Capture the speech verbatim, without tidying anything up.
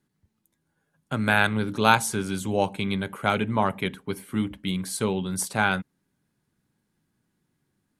A man with glasses is walking in a crowded market with fruit being sold in stands.